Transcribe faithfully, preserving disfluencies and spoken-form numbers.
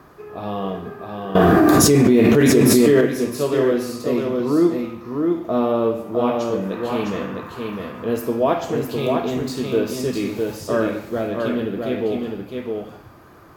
um, um, seemed to be in pretty good spirits until there was until there was group, a group of watchmen that watchmen came in. That came in, and as the watchmen as came the watchmen into, came the city, into the city, or rather came into the cable, came into the cable.